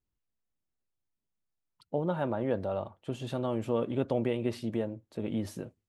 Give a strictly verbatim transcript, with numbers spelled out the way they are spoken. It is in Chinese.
哦，那还蛮远的了，就是相当于说一个东边一个西边这个意思。